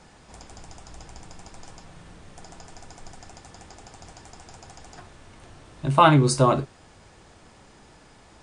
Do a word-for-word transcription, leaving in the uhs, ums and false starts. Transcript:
And finally we'll start